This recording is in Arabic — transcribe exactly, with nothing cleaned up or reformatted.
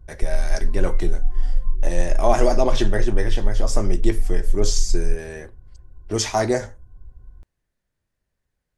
كرجاله وكده. اه آه، الواحد ده ما كانش ما كانش ما كانش ما كانش اصلا بيجيب فلوس، آه، فلوس حاجه.